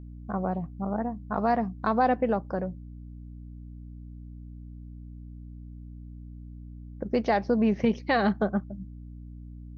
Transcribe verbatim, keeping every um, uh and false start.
आवारा आवारा आवारा आवारा पे लॉक करो। तो फिर चार सौ बीस है क्या?